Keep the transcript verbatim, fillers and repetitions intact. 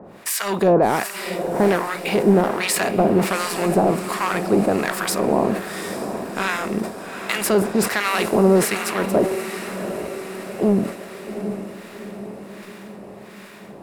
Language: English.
so good at kind of hitting that reset button for those ones that have chronically been there for so long. Um, and so it's just kind of like one of those things where it's like,